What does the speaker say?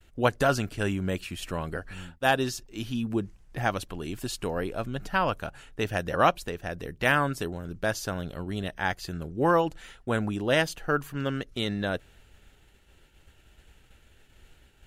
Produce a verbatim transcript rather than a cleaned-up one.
What doesn't kill you makes you stronger. Mm. That is, he would have us believe, the story of Metallica. They've had their ups, they've had their downs. They're one of the best-selling arena acts in the world. When we last heard from them in uh,